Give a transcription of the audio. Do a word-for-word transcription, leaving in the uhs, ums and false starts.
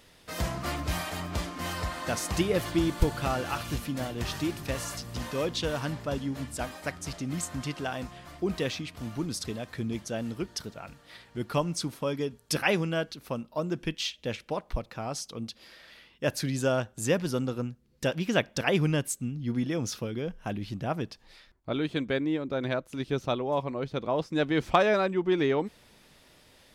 Das D F B-Pokal-Achtelfinale steht fest. Die deutsche Handballjugend sackt, sackt sich den nächsten Titel ein und der Skisprung-Bundestrainer kündigt seinen Rücktritt an. Willkommen zu Folge dreihundert von On the Pitch, der Sport-Podcast. Und ja, zu dieser sehr besonderen, wie gesagt, dreihundertsten Jubiläumsfolge. Hallöchen David. Hallöchen Benny und ein herzliches Hallo auch an euch da draußen. Ja, wir feiern ein Jubiläum.